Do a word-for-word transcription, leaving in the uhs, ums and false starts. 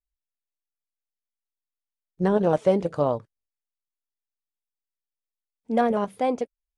Non-authentical. Non-authentic.